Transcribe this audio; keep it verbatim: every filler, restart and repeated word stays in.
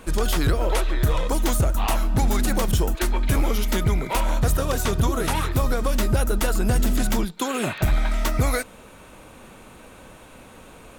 Твой черед, покусать, бубу типа пчел. Ты можешь не думать, оставайся дурой. Многого не надо для занятий физкультурой. Много